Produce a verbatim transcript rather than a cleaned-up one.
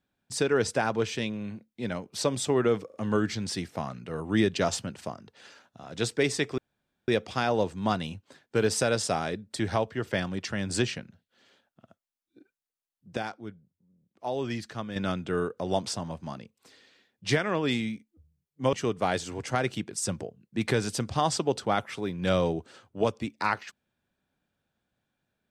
consider establishing, you know, some sort of emergency fund or readjustment fund. Uh, just basically a pile of money that is set aside to help your family transition. Uh, that would, all of these come in under a lump sum of money. Generally, most advisors will try to keep it simple because it's impossible to actually know what the actual